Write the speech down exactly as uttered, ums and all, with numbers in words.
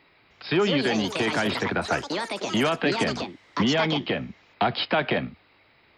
強い揺れに警戒してください。岩手県、宮城県、秋田県、